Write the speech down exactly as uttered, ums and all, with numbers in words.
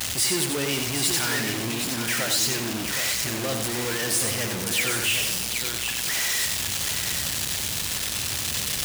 It's his way and his timing. We, we trust him and, and love the Lord as the head of the church.